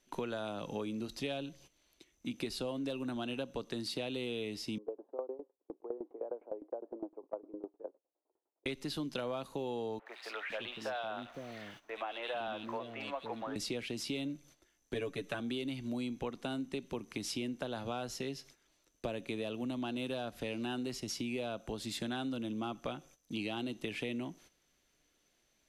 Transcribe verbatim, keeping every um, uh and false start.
agrícola o industrial y que son de alguna manera potenciales inversores que pueden llegar a radicarse en nuestro parque industrial. Este es un trabajo que se lo realiza de manera continua, como decía recién, pero que también es muy importante porque sienta las bases para que de alguna manera Fernández se siga posicionando en el mapa y gane terreno